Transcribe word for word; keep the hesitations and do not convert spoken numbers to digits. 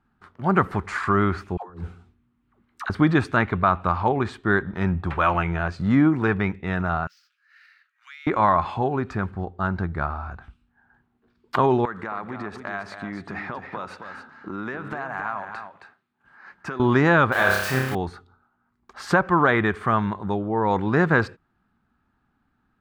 Wonderful truth, Lord. As we just think about the Holy Spirit indwelling us, you living in us, we are a holy temple unto God. Oh, Lord God, we just ask you to help us live that out, to live as temples separated from the world, live as